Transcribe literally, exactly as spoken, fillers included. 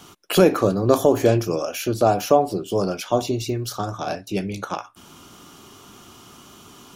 最可能的候选者是在双子座的超新星残骸杰敏卡。